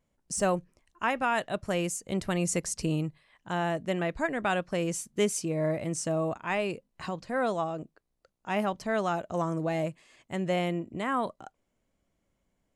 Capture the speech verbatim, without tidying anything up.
So I bought a place in twenty sixteen. Uh, then my partner bought a place this year. And so I helped her along. I helped her a lot along the way. And then now